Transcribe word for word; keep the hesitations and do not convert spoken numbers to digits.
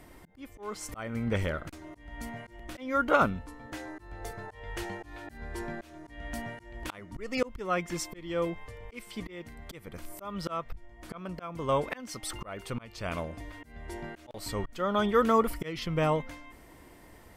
before styling the hair. And you're done! I really hope you liked this video. If you did, give it a thumbs up, comment down below and subscribe to my channel. Also turn on your notification bell